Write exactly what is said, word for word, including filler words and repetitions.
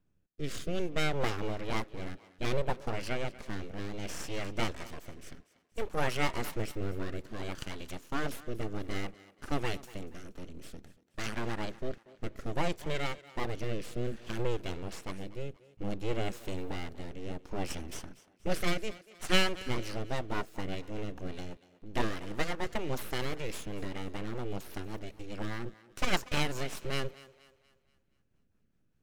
ایشون به مأموریت میرن، یعنی به پروژه کامران سیردل اضافه میشن. این پروژه اسمش مواردهای خلیج فارس بوده و در کویت فیلم برداری میشده. بهرام رایپور به کویت میره و به جای ایشون حمید مستهدی مدیر فیلم برداری پروژه میشه. مستهدی چند تجربه با فریدون گله داره و البته مستند ایشون داره به نام مستند ایران که از ارزشمند